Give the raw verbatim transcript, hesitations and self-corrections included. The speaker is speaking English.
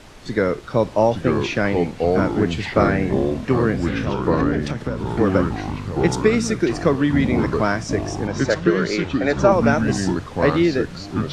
ago called All Things Shining, all uh, which is by Dorrance. I talked about it before, but it's basically it's called rereading the classics in a secular age, and it's all about this idea that